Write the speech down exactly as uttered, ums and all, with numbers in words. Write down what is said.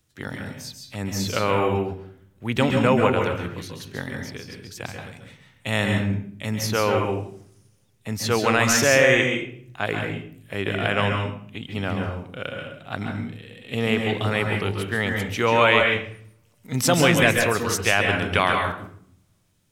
experience. And, and so we don't, we don't know, know what other people's experience is exactly. And and, and so and so, and so when, when I say I I, I, I don't you know uh, I'm unable unable to experience joy, in some ways that's sort of a stab in the dark.